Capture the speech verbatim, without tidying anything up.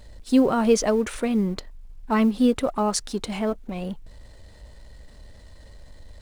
You are his old friend. I'm here to ask you to help me.